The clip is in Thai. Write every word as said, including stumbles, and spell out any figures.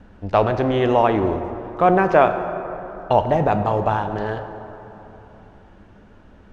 แต่มันจะมีรอยอยู่ก็น่าจะออกได้แบบเบาบางนะ